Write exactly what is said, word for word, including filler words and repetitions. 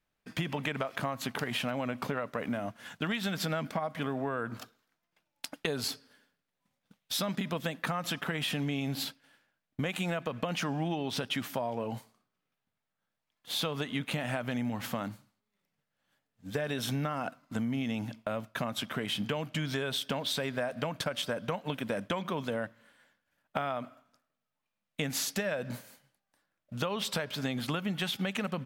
people get about consecration, I want to clear up right now. The reason it's an unpopular word is some people think consecration means making up a bunch of rules that you follow so that you can't have any more fun. That is not the meaning of consecration. Don't do this, don't say that, don't touch that, don't look at that, don't go there. Um, instead, those types of things, living, just making up a